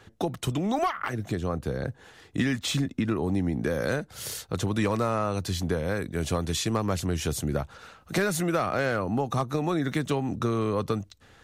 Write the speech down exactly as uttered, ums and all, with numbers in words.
꼽 도둑놈아! 이렇게 저한테 일칠일오님인데, 저보다 연하 같으신데, 저한테 심한 말씀 해주셨습니다. 괜찮습니다. 예, 뭐 가끔은 이렇게 좀 그 어떤